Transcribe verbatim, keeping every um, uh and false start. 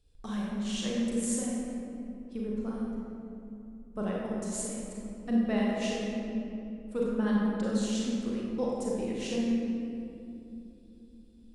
"I am ashamed to say," he replied, "but I ought to say it, and bear the shame, for the man who does shamefully ought to be ashamed."